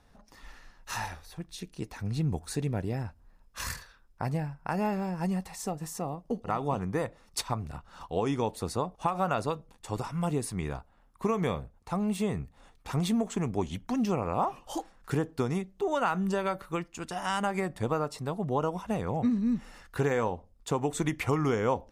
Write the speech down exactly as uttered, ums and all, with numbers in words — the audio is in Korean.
아휴, 솔직히 당신 목소리 말이야. 하, 아니야, 아니야, 아니야, 됐어, 됐어. 오. 라고 하는데 참나 어이가 없어서 화가 나서 저도 한마디 했습니다. 그러면 당신, 당신 목소리는 뭐 이쁜 줄 알아? 허? 그랬더니 또 남자가 그걸 쪼잔하게 되받아친다고 뭐라고 하네요. 음음. 그래요. 저 목소리 별로예요.